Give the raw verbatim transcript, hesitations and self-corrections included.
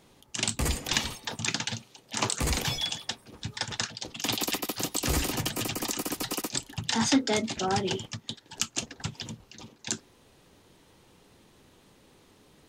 That's a dead body.